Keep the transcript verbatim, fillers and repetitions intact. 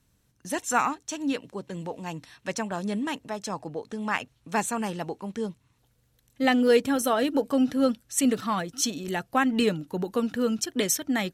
rất rõ trách nhiệm của từng bộ ngành và trong đó nhấn mạnh vai trò của Bộ Thương mại và sau này là Bộ Công Thương. Là người theo dõi Bộ Công Thương, xin được hỏi chị là quan điểm của Bộ Công Thương trước đề xuất này